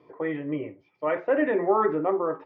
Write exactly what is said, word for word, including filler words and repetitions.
equation means. So I've said it in words a number of